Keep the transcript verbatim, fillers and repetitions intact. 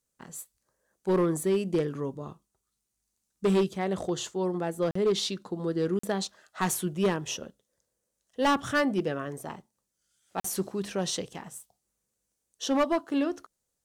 است. برنزه‌ای دلربا. به هیکل خوشفرم و ظاهر شیک و مدروزش حسودیم شد. لبخندی به من زد و سکوت را شکست. شما با کلود